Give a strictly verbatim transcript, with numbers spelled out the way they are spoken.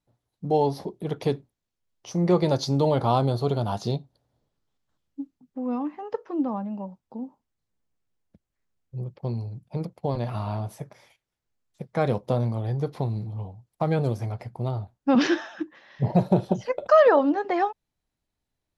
뭐, 소- 이렇게 충격이나 진동을 가하면 소리가 나지. 뭐야? 핸드폰도 아닌 것 같고. 핸드폰, 핸드폰에, 아, 색, 색깔이 없다는 걸 핸드폰으로, 화면으로 생각했구나. 색깔이 없는데 형?